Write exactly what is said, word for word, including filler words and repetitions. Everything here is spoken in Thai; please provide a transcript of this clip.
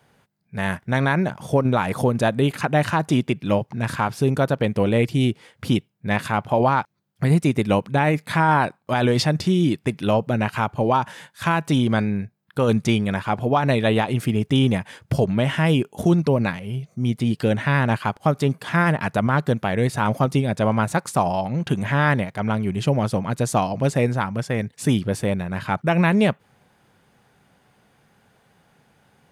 นะดังนั้นคนหลายคนจะได้ได้ค่า G ติดลบนะครับซึ่งก็จะเป็นตัวเลขที่ผิดนะครับเพราะว่าไม่ใช่ G ติดลบได้ค่า valuation ที่ติดลบนะครับเพราะว่าค่า G มันเกินจริงนะครับเพราะว่าในระยะ Infinity เนี่ยผมไม่ให้หุ้นตัวไหนมี G เกินห้านะครับความจริงห้าเนี่ยอาจจะมากเกินไปด้วยซ้ำความจริงอาจจะประมาณสักสองถึงห้าเนี่ยกำลังอยู่ในช่วงเหมาะสมอาจจะ สองเปอร์เซ็นต์ สามเปอร์เซ็นต์ สี่เปอร์เซ็นต์ นะครับดังนั้นเนี่ย